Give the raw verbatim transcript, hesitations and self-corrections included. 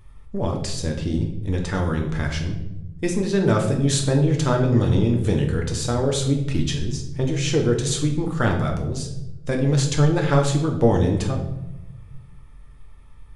"What," said he, in a towering passion, "isn't it enough that you spend your time and money in vinegar to sour sweet peaches, and your sugar to sweeten crab apples, that you must turn the house you were born in to—"